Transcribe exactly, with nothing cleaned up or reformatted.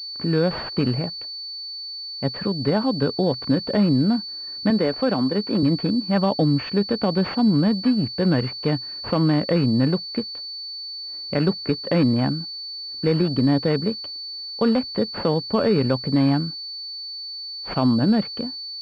løs stillhet. Jeg trodde jeg hadde åpnet øynene, men det forandret ingenting. Jeg var omsluttet av det samme dype mørket som med øynene lukket. Jeg lukket øynene igjen, ble liggende et øyeblikk, og lettet så på øyelokkene igjen. Samme mørke,